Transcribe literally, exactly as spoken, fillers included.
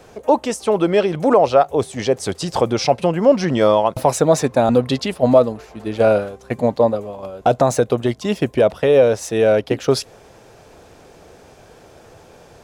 Aux questions de Meryl Boulanja au sujet de ce titre de champion du monde junior. Forcément, c'était un objectif pour moi, donc je suis déjà très content d'avoir atteint cet objectif. Et puis après, c'est quelque chose